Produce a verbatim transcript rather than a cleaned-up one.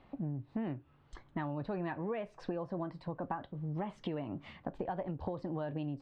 Mm-hmm. Now, when we're talking about risks, we also want to talk about rescuing. That's the other important word we need